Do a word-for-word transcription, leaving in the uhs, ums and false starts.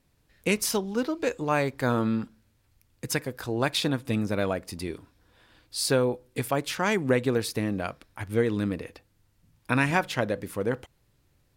It's a little bit like, um, it's like a collection of things that I like to do. So if I try regular stand-up, I'm very limited. And I have tried that before. There are